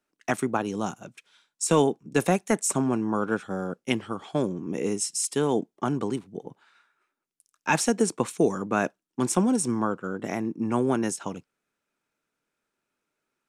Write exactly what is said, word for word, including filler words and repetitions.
everybody loved. So the fact that someone murdered her in her home is still unbelievable. I've said this before, but when someone is murdered and no one is held